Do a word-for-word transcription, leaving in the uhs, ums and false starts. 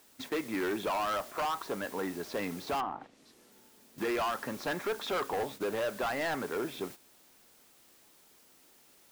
figures are approximately the same size. They are concentric circles that have diameters of